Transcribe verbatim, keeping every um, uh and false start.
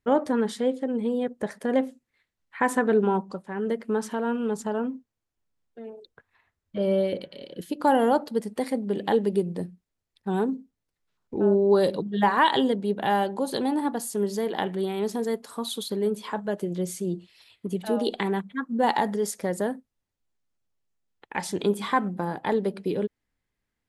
القرارات انا شايفة ان هي بتختلف حسب الموقف. عندك مثلا مثلا مم. آه، في قرارات بتتاخد بالقلب جدا، تمام، اه. و- والعقل بيبقى جزء منها بس مش زي القلب. يعني مثلا زي التخصص اللي انت حابة تدرسيه، انت بتقولي اه. انا حابة ادرس كذا عشان انت حابة، قلبك بيقول